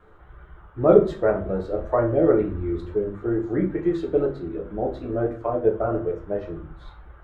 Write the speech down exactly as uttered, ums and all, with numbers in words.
Mode scramblers are primarily used to improve reproducibility of multi-mode fiber bandwidth measurements.